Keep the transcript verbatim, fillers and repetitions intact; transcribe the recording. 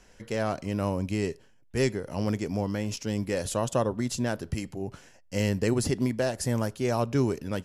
out, you know, and get bigger. I want to get more mainstream guests. So I started reaching out to people, and they was hitting me back saying like, yeah, I'll do it. And like,